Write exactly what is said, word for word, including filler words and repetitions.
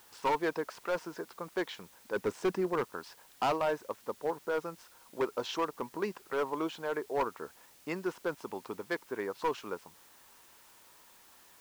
Soviet expresses its conviction that the city workers, allies of the poor peasants, will assure complete revolutionary order, indispensable to the victory of socialism.